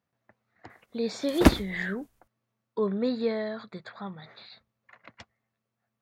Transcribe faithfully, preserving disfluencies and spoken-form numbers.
Les séries se jouent au meilleur des trois matchs.